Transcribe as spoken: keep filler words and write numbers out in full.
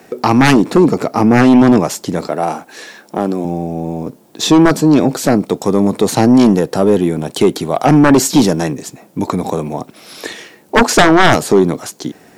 甘い、とにかく甘いものが好きだから、あのー、週末に奥さんと子供とさんにんで食べるようなケーキはあんまり好きじゃないんですね。僕の子供は。奥さんはそういうのが好き。